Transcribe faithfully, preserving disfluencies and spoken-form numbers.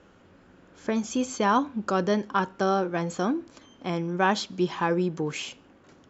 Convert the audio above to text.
Francis Seow Gordon Arthur Ransome and Rash Behari Bose